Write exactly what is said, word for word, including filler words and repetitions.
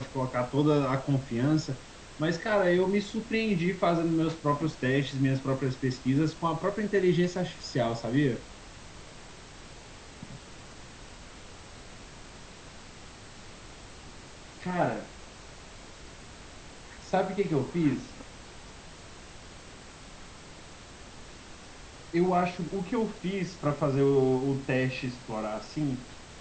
colocar toda a confiança. Mas, cara, eu me surpreendi fazendo meus próprios testes, minhas próprias pesquisas com a própria inteligência artificial, sabia? Cara, sabe o que que eu fiz? Eu acho, o que eu fiz para fazer o, o teste explorar assim,